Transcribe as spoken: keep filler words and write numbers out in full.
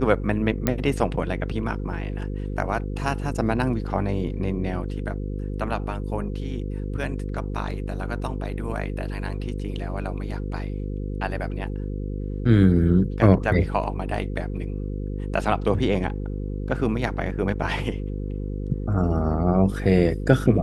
คือแบบมันไม่ไม่ได้ส่งผลอะไรกับพี่มากมายนะแต่ว่าถ้าถ้าจะมานั่งวิเคราะห์ในในแนวที่แบบสำหรับบางคนที่เพื่อนก็ไปแต่เราก็ต้องไปด้วย แต่ทางนั้นที่จริงแล้วว่าเราไม่อยากไปอะไรแบบเนี้ยอืมก็โอจะเควิเคราะห์ออกมาได้อีกแบบหนึ่งแต่สำหรับตัวพี่เองอ่ะก็คือไม่อยากไปก็คือไม่ไปอ๋อโอเคก็คือแบบ